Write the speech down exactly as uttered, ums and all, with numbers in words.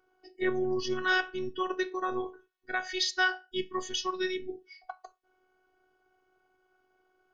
Evolucionà a pintor decorador, grafista i professor de dibuix.